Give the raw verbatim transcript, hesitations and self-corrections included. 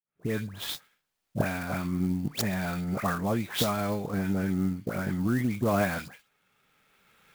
kids um, and our lifestyle, and I'm I'm really glad